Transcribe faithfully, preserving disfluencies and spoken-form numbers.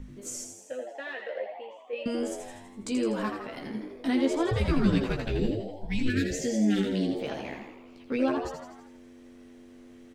It's so sad, but like these things do happen. And I just want to make it really quick. Relapse does not mean failure. Relapse